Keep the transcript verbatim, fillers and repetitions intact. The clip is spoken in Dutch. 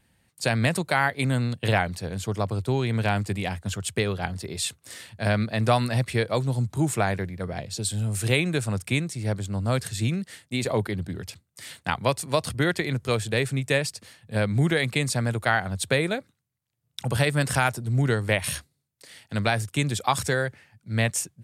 zijn met elkaar in een ruimte. Een soort laboratoriumruimte die eigenlijk een soort speelruimte is. Um, en dan heb je ook nog een proefleider die daarbij is. Dat is een vreemde van het kind. Die hebben ze nog nooit gezien. Die is ook in de buurt. Nou, wat, wat gebeurt er in het procedé van die test? Uh, moeder en kind zijn met elkaar aan het spelen. Op een gegeven moment gaat de moeder weg. En dan blijft het kind dus achter met